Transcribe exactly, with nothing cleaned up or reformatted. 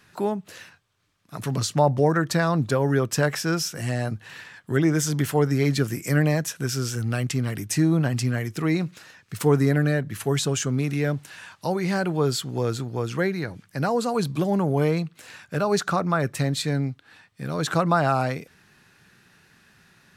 Cool. I'm from a small border town, Del Rio, Texas, and really this is before the age of the internet. This is in nineteen ninety-two, nineteen ninety-three, before the internet, before social media. All we had was was was radio, and I was always blown away. It always caught my attention. It always caught my eye.